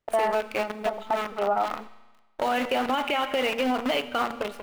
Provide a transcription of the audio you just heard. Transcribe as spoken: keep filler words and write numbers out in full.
सेवा के अंदर। हाँ हाँ और क्या वहाँ क्या करेंगे हम ना, एक काम कर सकते